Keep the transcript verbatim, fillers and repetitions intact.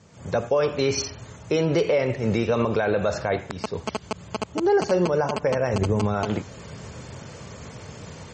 The point is, in the end, hindi ka maglalabas kahit piso. Kung nalasabi mo, wala kang pera, hindi ko ma...